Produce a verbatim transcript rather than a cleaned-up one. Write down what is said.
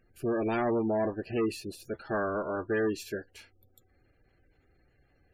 for allowable modifications to the car are very strict.